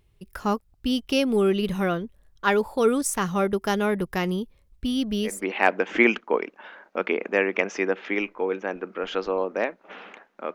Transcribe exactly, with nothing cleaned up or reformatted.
শিক্ষক P K Muraleedharan আৰু সৰু চাহৰ দোকানৰ দোকানী P B And we have the field coil. Okay, there you can see the field coils and the brushes over there.